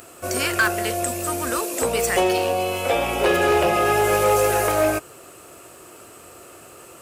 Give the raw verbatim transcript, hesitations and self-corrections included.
আপেলের টুকরোগুলো ডুবে থাকে।